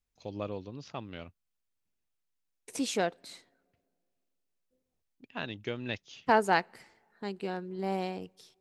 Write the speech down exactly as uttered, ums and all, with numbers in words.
Kollar olduğunu sanmıyorum. Tişört. Yani gömlek. Kazak. Ha gömlek.